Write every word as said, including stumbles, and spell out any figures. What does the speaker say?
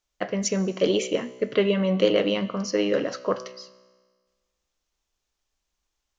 la pensión vitalicia que previamente le habían concedido las Cortes.